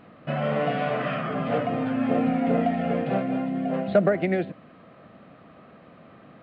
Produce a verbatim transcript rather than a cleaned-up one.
Some breaking news.